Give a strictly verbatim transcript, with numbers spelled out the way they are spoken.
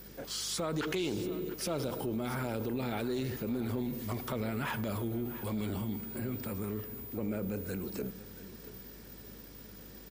الصادقين صادقوا ما عاهدوا الله عليه، فمنهم من قضى نحبه ومنهم من ينتظر وما بدلوا تبديلا.